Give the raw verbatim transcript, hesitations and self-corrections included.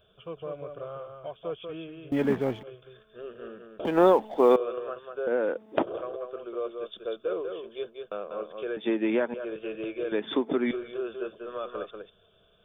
sou vamos tra ostochi ele josh shunu nimasida promotorlik chiqadi shunga hozir kelajakdagi yaqin kelajakdagi super yulduz deb nima qilish